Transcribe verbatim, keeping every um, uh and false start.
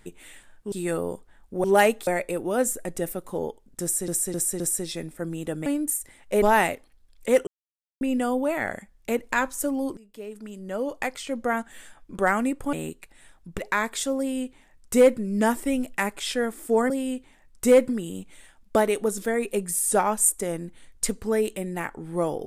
you like where it was a difficult decision for me to make, it, but it let me know where. It absolutely gave me no extra brown, brownie point, but actually did nothing extra for me, did me, but it was very exhausting to play in that role.